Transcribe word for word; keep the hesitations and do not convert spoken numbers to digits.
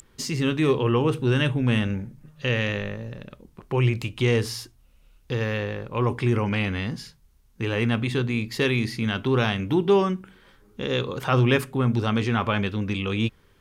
είναι ότι ο, ο λόγος που δεν έχουμε ε, πολιτικές ε, ολοκληρωμένες, δηλαδή να πεις ότι ξέρεις η Natura εν τούτον, ε, θα δουλεύουμε που θα μέχρι να πάμε με τον τη λογική.